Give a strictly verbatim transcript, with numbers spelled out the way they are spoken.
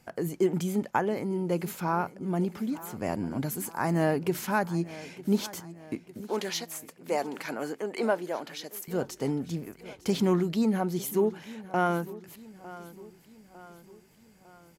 die sind alle in der Gefahr, manipuliert zu werden. Und das ist eine Gefahr, die nicht unterschätzt werden kann also, und immer wieder unterschätzt wird. Denn die Technologien haben sich so äh,